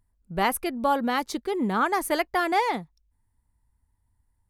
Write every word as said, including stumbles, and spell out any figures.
Basketball மேட்சுக்கு நானா select ஆனேன்!